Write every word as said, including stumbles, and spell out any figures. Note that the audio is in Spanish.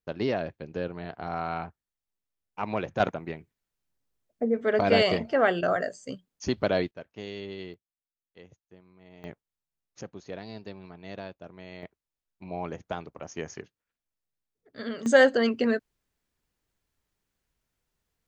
salía a defenderme, a, a molestar también. Oye, pero ¿Para qué, qué? qué valoras, sí. Sí, para evitar que este, me, se pusieran en- de mi manera de estarme molestando, por así decir. Mm, ¿Sabes también que me